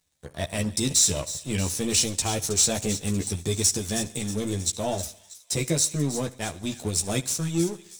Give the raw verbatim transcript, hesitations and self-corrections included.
and did so, you know, finishing tied for second in the biggest event in women's golf. Take us through what that week was like for you